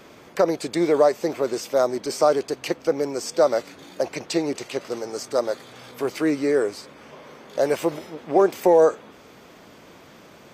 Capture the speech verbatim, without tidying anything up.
coming to do the right thing for this family, decided to kick them in the stomach and continue to kick them in the stomach for three years. And if it weren't for